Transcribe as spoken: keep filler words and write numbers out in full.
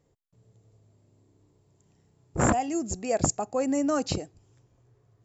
салют сбер спокойной ночи